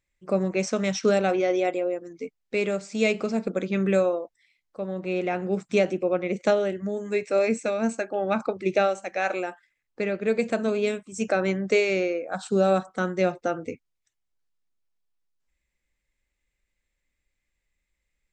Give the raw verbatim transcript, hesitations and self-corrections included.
como que eso me ayuda en la vida diaria, obviamente. Pero sí hay cosas que, por ejemplo, como que la angustia, tipo con el estado del mundo y todo eso, va a ser como más complicado sacarla. Pero creo que estando bien físicamente ayuda bastante, bastante.